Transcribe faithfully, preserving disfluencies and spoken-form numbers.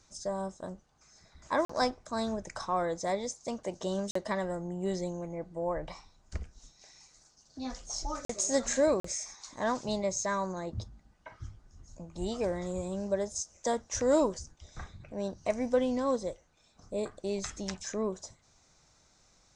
stuff. And I don't like playing with the cards. I just think the games are kind of amusing when you're bored. Yeah, of course. It's the truth. I don't mean to sound like a geek or anything, but it's the truth. I mean, everybody knows it. It is the truth.